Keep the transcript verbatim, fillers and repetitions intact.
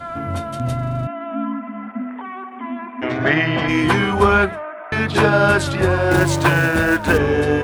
We were just yesterday.